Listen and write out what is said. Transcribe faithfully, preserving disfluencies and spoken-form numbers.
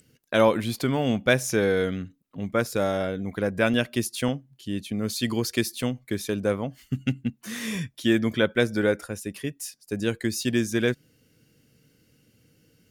Alors justement, on passe, euh, on passe à, donc à la dernière question, qui est une aussi grosse question que celle d'avant, qui est donc la place de la trace écrite. C'est-à-dire que si les élèves